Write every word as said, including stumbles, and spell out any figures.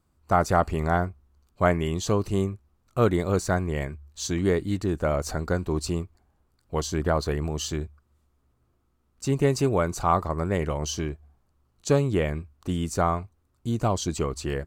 大家平安，欢迎您收听二零二三年十月一日的晨更读经，我是廖哲一牧师。今天经文查考的内容是箴言第一章一到十九节，